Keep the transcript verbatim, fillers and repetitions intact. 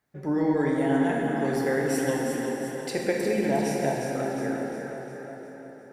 Breweriana goes very slowly, typically less than per year.